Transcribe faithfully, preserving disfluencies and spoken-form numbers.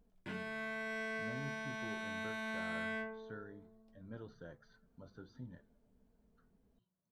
Many people in Berkshire, Surrey and Middlesex must have seen it.